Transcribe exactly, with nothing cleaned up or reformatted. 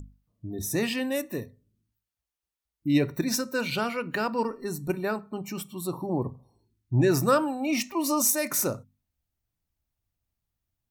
Не се женете! И актрисата Жажа Габор е с брилянтно чувство за хумор. Не знам нищо за секса!